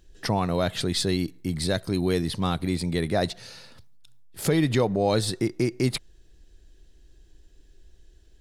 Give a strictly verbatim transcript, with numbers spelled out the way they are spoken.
trying to actually see exactly where this market is and get a gauge. Feeder job wise, it, it, it's